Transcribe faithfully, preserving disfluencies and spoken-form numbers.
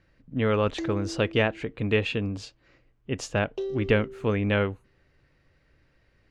neurological and psychiatric conditions, it's that we don't fully know